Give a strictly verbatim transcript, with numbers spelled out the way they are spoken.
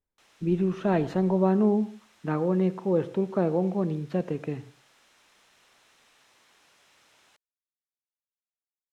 Birusa izango banu, dagoeneko eztulka egongo nintzateke.